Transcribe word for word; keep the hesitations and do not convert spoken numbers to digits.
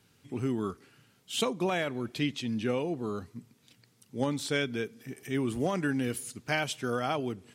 People who were so glad we're teaching Job, or one said that he was wondering if the pastor or I would